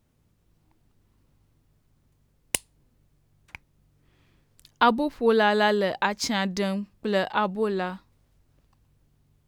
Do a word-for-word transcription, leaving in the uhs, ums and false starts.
Aboƒola la le atsiã ɖem kple abo la.